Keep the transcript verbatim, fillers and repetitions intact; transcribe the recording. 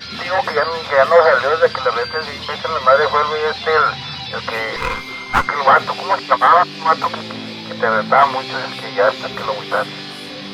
Digo que ya, que ya no salió desde que le retes y me la madre fue el güey este, el, el que, aquel vato, ¿cómo se llamaba? Un vato que, que, que te retaba mucho, es que ya hasta que lo gustaste.